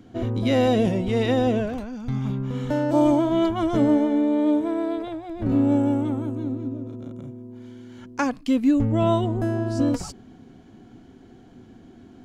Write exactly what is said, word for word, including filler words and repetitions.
Yeah, yeah. I'd give you roses